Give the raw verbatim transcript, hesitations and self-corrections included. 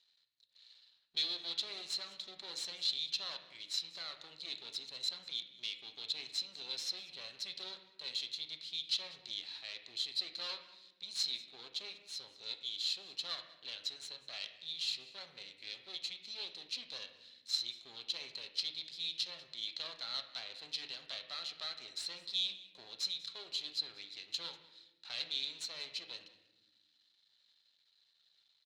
美国国债将突破三十一兆，与七大工业国集团相比，美国国债金额虽然最多，但是 G D P 占比还不是最高。比起国债总额以十五兆两千三百一十万美元位居第二的日本，其国债的 G D P 占比高达百分之两百八十八点三一，国际透支最为严重。排名在日本。